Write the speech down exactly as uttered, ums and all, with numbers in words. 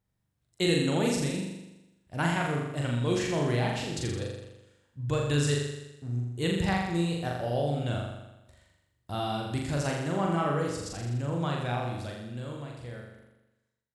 It annoys me, and I have a, an emotional reaction to it, but does it impact me at all? No. Uh, because I know I'm not a racist. I know my values. I know my character.